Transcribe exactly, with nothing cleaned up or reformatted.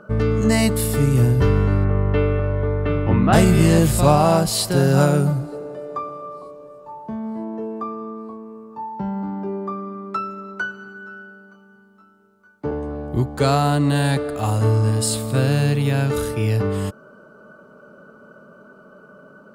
net vir jou, om my weer vas te hou. Hoe kan ek alles vir jou gee?